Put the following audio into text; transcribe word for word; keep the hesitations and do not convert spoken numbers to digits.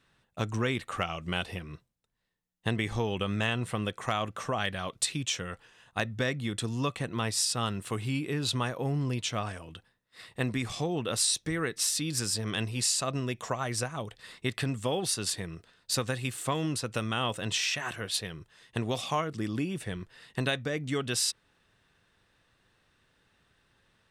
A great crowd met him. And behold, a man from the crowd cried out, "Teacher, I beg you to look at my son, for he is my only child. And behold, a spirit seizes him, and he suddenly cries out. It convulses him, so that he foams at the mouth and shatters him, and will hardly leave him. And I begged your dis-